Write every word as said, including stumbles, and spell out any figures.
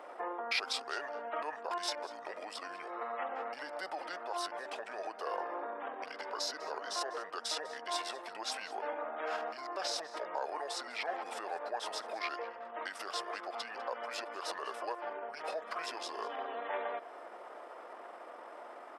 Chaque semaine, Tom participe à de nombreuses réunions. Il est débordé par ses comptes rendus en retard. Il est dépassé par les centaines d'actions et décisions qu'il doit suivre. Il passe son temps à relancer les gens pour faire un point sur ses projets. Et faire son reporting à plusieurs personnes à la fois lui prend plusieurs heures.